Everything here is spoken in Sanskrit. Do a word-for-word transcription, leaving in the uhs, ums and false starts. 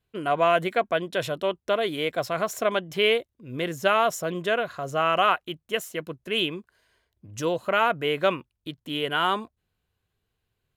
नवाधिकपञ्चशतोत्तरएकसहस्रमध्ये मिर्ज़ा सञ्जर् हज़ारा इत्यस्य पुत्रीं ज़ोह्रा बेगम् इत्येनाम्